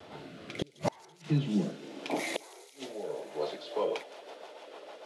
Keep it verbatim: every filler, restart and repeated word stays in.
His work. The world was exposed.